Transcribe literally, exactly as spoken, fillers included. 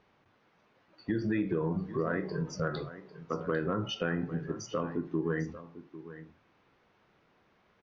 Tuesday dawned bright and sunny, but by lunchtime it had started to rain.